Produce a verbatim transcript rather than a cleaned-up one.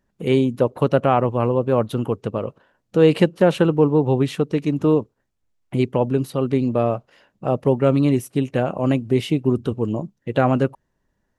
এই দক্ষতাটা আরো ভালোভাবে অর্জন করতে পারো। তো এই ক্ষেত্রে আসলে বলবো ভবিষ্যতে কিন্তু এই প্রবলেম সলভিং বা প্রোগ্রামিং এর স্কিলটা অনেক বেশি গুরুত্বপূর্ণ। এটা আমাদের